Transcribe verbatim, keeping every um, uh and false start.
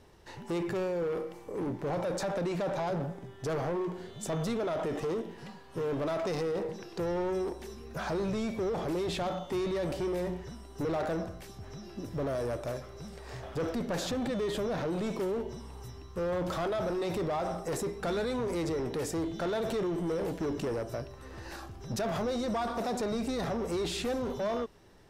एक बहुत अच्छा तरीका था, जब हम सब्जी बनाते थे बनाते हैं तो हल्दी को हमेशा तेल या घी में मिलाकर बनाया जाता है, जबकि पश्चिम के देशों में हल्दी को खाना बनने के बाद ऐसे कलरिंग एजेंट, ऐसे कलर के रूप में उपयोग किया जाता है। जब हमें ये बात पता चली कि हम एशियन और